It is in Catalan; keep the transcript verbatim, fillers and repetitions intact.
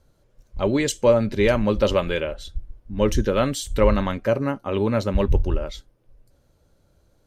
Avui es poden triar moltes banderes. Molts ciutadans troben a mancar-ne algunes de molt populars.